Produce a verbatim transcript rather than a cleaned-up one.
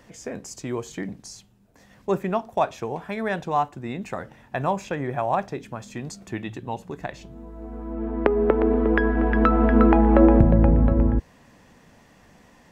make sense to your students? Well, if you're not quite sure, hang around till after the intro and I'll show you how I teach my students two-digit multiplication.